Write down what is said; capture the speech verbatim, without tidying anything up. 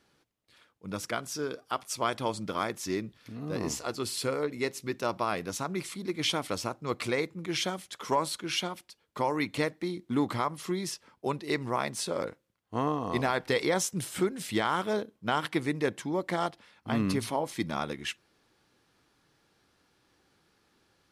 Und das Ganze ab zweitausenddreizehn, oh. da ist also Searle jetzt mit dabei. Das haben nicht viele geschafft. Das hat nur Clayton geschafft, Cross geschafft, Corey Cadby, Luke Humphreys und eben Ryan Searle. Oh. Innerhalb der ersten fünf Jahre nach Gewinn der Tourcard ein hm. T V-Finale gespielt.